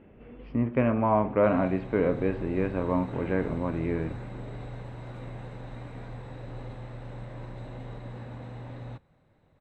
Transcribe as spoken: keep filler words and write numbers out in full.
Significant amount of blood are displayed as the years of one project over the year.